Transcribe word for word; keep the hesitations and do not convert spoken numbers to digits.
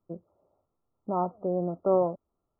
なっていうのと、